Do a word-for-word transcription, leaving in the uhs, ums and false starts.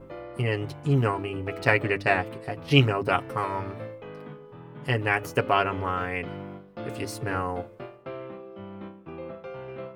and email me, mctaggartattack at gmail dot com. And that's the bottom line. If you smell